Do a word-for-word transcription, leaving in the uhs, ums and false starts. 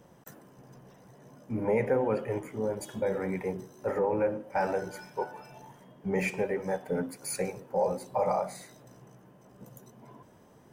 Mather was influenced by reading Roland Pallen's book "Missionary Methods: Saint Paul's Horace".